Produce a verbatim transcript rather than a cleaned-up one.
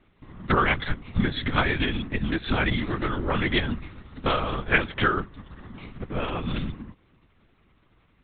perhaps misguided in, in deciding you were going to run again uh, after um,